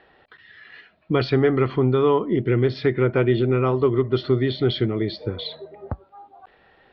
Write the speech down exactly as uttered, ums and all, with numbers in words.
Va ser membre fundador i primer secretari general del Grup d'Estudis Nacionalistes.